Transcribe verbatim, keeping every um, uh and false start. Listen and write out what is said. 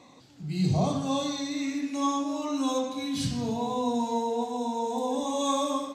বিহরই noble Kishore